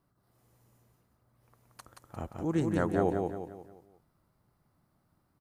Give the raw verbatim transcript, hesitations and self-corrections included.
아, 뿔이 있냐고.